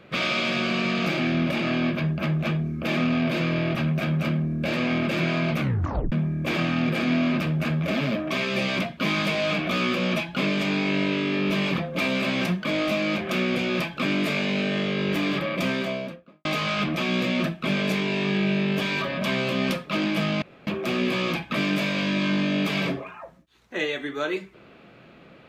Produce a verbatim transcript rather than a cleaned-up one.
Hey everybody,